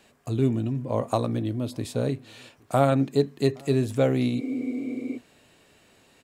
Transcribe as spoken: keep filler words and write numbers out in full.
aluminum, or aluminium as they say, and it, it, it is very